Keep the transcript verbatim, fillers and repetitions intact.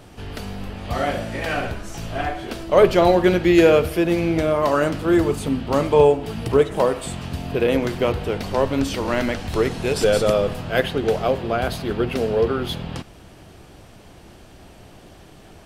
All right, hands, action. All right, John, we're going to be uh, fitting uh, our M three with some Brembo brake parts today, and we've got the carbon ceramic brake discs that uh, actually will outlast the original rotors